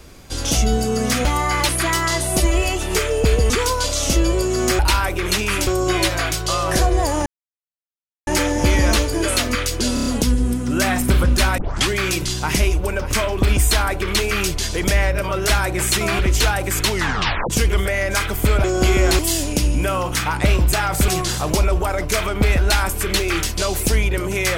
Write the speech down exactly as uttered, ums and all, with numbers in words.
Truly as I see, you're true. I can hear, yeah, uh, color. Yeah, mm-hmm. Last of a die breed. I hate when the police side of me. They mad I'm a liar, see. They try to squeeze. Trigger man, I can feel like, yeah. No, I ain't doubting. I wonder why the government lies to me. No freedom here.